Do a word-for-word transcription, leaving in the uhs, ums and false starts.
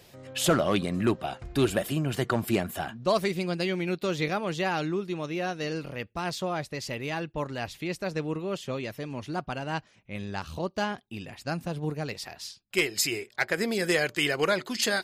Solo hoy en Lupa, tus vecinos de confianza. doce y cincuenta y un minutos, llegamos ya al último día del repaso a este serial por las fiestas de Burgos. Hoy hacemos la parada en la jota y las danzas burgalesas. Que el S I E, Academia de Arte y Laboral Cuxa,